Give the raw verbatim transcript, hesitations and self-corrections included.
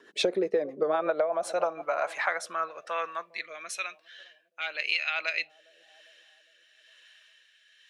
بشكل تاني، بمعنى اللي هو مثلا بقى في حاجة اسمها الغطاء النقدي، اللي هو مثلا على ايه على إيه